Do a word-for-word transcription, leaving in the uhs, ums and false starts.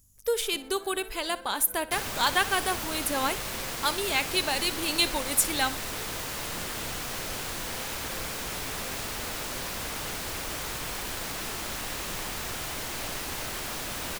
তো সেদ্ধ করে ফেলা পাস্তাটা কাদা কাদা হয়ে যাওয়ায় আমি একেবারে ভেঙে পড়েছিলাম।